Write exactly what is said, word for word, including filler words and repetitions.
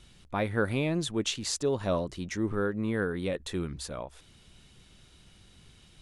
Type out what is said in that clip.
By her hands, which he still held, he drew her nearer yet to himself.